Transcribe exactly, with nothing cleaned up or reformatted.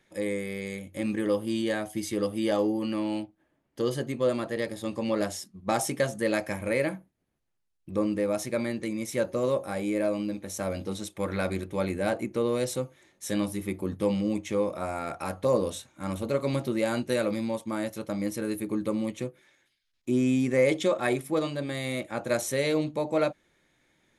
eh, embriología, fisiología uno, todo ese tipo de materias que son como las básicas de la carrera, donde básicamente inicia todo, ahí era donde empezaba. Entonces, por la virtualidad y todo eso, se nos dificultó mucho a, a todos. A nosotros como estudiantes, a los mismos maestros también se les dificultó mucho. Y de hecho, ahí fue donde me atrasé un poco la